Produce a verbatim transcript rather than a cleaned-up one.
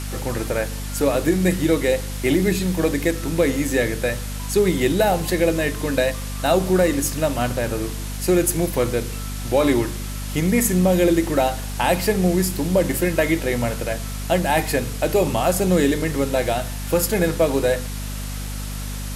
ಮಾಡ್ಕೊಂಡಿರ್ತಾರೆ. ಸೊ ಅದರಿಂದ ಹೀರೋಗೆ ಎಲಿವೇಶನ್ ಕೊಡೋದಕ್ಕೆ ತುಂಬ ಈಸಿ ಆಗುತ್ತೆ. ಸೊ ಈ ಎಲ್ಲ ಅಂಶಗಳನ್ನು ಇಟ್ಕೊಂಡೆ ನಾವು ಕೂಡ ಈ ಲಿಸ್ಟನ್ನ ಮಾಡ್ತಾ ಇರೋದು. So let's move further. Bollywood Hindi ಸಿನಿಮಾಗಳಲ್ಲಿ ಕೂಡ ಆ್ಯಕ್ಷನ್ ಮೂವೀಸ್ ತುಂಬ ಡಿಫ್ರೆಂಟಾಗಿ ಟ್ರೈ ಮಾಡ್ತಾರೆ. ಆ್ಯಂಡ್ ಆ್ಯಕ್ಷನ್ ಅಥವಾ ಮಾಸ್ ಅನ್ನೋ ಎಲಿಮೆಂಟ್ ಬಂದಾಗ ಫಸ್ಟ್ ನೆನಪಾಗೋದೆ